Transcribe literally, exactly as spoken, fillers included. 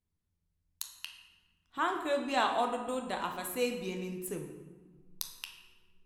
Hankra bi a ɔdodo da afasa ebien ntam.